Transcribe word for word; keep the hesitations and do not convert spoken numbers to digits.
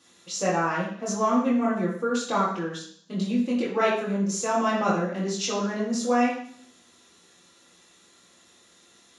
said I, has long been one of your first doctors, and do you think it right for him to sell my mother and his children in this way?